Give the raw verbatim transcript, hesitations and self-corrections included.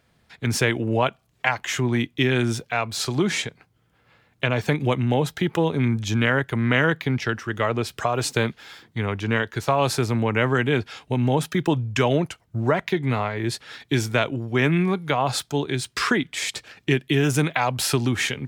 and say, what actually is absolution? And I think what most people in generic American church, regardless Protestant, you know, generic Catholicism, whatever it is, what most people don't recognize is that when the gospel is preached, it is an absolution.